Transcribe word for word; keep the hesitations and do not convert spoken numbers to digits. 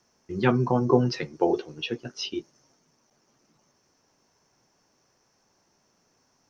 連陰乾工程部同出一轍